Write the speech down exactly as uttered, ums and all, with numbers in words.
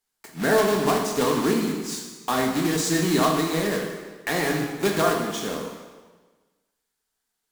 Marilyn Lightstone reads Idea City on the Air and The Garden Show.